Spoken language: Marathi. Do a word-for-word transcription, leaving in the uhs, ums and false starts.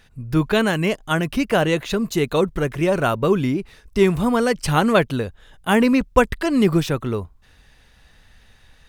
दुकानाने आणखी कार्यक्षम चेकआउट प्रक्रिया राबवली तेव्हा मला छान वाटलं आणि मी पटकन निघू शकलो.